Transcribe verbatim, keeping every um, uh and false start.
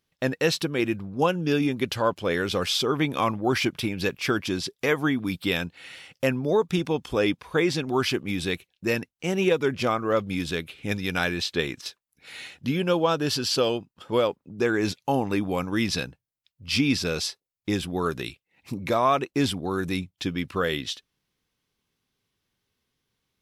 An estimated one million guitar players are serving on worship teams at churches every weekend, and more people play praise and worship music than any other genre of music in the United States. Do you know why this is so? Well, there is only one reason. Jesus is worthy. God is worthy to be praised.